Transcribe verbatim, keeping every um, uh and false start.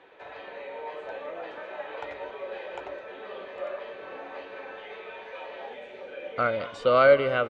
Alright, so I already have